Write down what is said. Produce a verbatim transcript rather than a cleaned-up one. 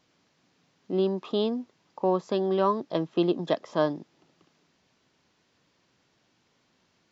Lim Pin Koh Seng Leong and Philip Jackson